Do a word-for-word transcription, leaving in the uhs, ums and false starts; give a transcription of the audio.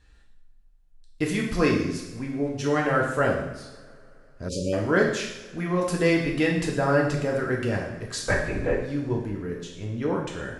If you please, we will join our friends. As I am rich, we will today begin to dine together again, expecting that you will be rich in your turn.